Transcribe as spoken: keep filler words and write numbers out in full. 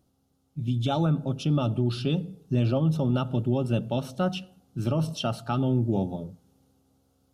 "Widziałem oczyma duszy leżącą na podłodze postać z roztrzaskaną głową."